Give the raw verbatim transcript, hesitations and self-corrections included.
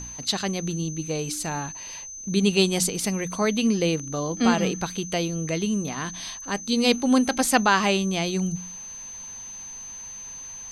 at saka niya binibigay sa binigay niya sa isang recording label para mm-hmm. ipakita yung galing niya. At yun nga, pumunta pa sa bahay niya yung